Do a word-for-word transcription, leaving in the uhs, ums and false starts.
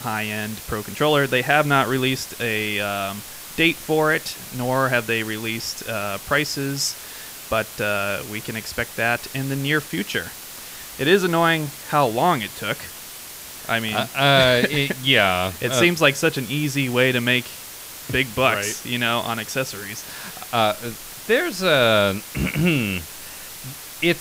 high-end Pro Controller. They have not released a um, date for it, nor have they released uh, prices, but uh, we can expect that in the near future. It is annoying how long it took. I mean, uh, uh, it, yeah. It uh, seems like such an easy way to make big bucks, right. you know, on accessories. Uh, there's a... it's